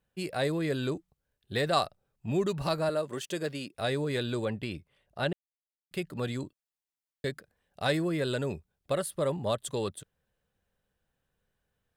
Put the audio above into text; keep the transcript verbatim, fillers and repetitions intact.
ఐఓఎల్లు లేదా మూడు భాగాల పృష్ఠగతి ఐఓఎల్లు వంటి అనేక తార్కిక్ మరియు తార్కిక్ ఐఓఎల్లను పరస్పరం మార్చుకోవచ్చు.